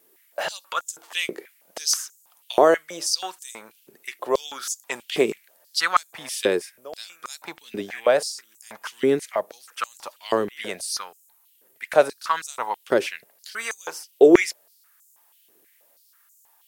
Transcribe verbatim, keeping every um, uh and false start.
help but to think this R and B soul thing, it grows in pain. J Y P says that black people in the U S and Koreans are both drawn to R and B and soul because it comes out of oppression. Korea was always